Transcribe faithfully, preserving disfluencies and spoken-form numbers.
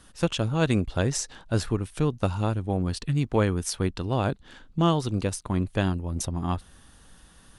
Such a hiding place as would have filled the heart of almost any boy with sweet delight, Miles and Gascoigne found one summer afternoon.